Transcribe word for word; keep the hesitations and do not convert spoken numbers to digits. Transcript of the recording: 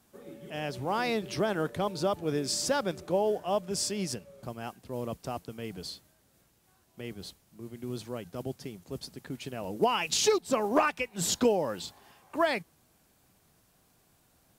as Ryan Drenner comes up with his seventh goal of the season. Come out and throw it up top to Mavis. Mavis moving to his right, double team, flips it to Cuccinello. Wide, shoots a rocket and scores. Greg.